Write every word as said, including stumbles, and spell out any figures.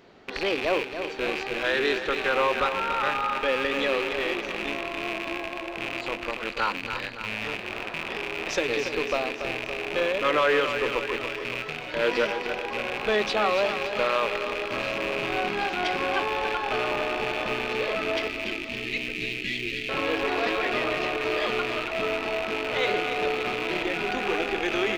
Sì, oh. Sì, sì, hai visto che roba? Eh? Belle gnocche. Sono proprio tante. Eh. Sei che scopato? Eh? No, no, io scopo qui. Eh già. Beh, ciao, eh. Ciao. Tu quello che vedo io.